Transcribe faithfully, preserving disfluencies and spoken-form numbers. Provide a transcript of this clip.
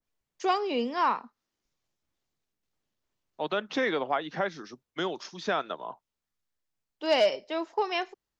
庄云啊。哦，但这个的话一开始是没有出现的吗？对，就后面